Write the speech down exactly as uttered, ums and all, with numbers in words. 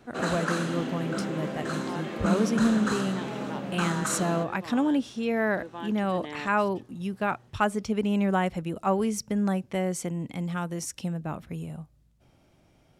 or whether you're going to let that make you grow as a human being. And so I kind of want to hear, you know, how you got positivity in your life. Have you always been like this, and, and how this came about for you?